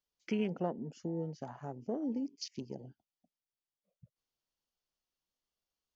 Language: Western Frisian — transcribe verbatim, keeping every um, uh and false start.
Stienklampen soenen se har wol lyts fiele.